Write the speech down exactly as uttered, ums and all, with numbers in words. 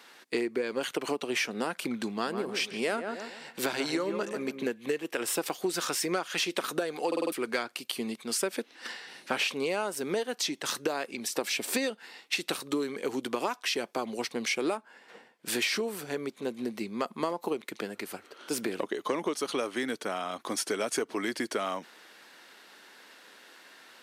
במערכת הבחירות הראשונה, כמדומני, או השנייה, והיום מתנדנדת על סף אחוז החסימה, אחרי שהתאחדה עם עוד מפלגה קיקיונית נוספת, והשנייה זה מרץ שהתאחדה עם סתיו שפיר, שהתאחדו עם אהוד ברק, שהפעם ראש ממשלה, ושוב הם מתנדנדים. מה, מה קורה עם קמפיין הגוואלד? תסביר. אוקיי, קודם כל צריך להבין את הקונסטלציה הפוליטית ה...